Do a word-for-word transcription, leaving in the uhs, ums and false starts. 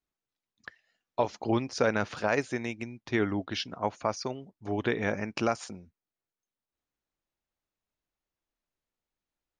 Aufgrund seiner freisinnigen theologischen Auffassung wurde er entlassen.